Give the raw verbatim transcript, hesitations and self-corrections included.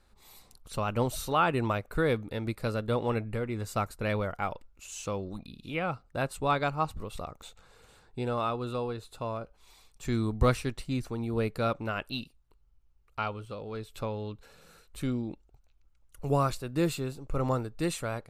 So I don't slide in my crib, and because I don't want to dirty the socks that I wear out. So yeah, that's why I got hospital socks. You know, I was always taught to brush your teeth when you wake up, not eat. I was always told to wash the dishes and put them on the dish rack